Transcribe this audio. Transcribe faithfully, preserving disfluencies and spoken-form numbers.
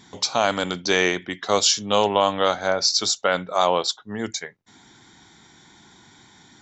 time in a day because she no longer has to spend hours commuting.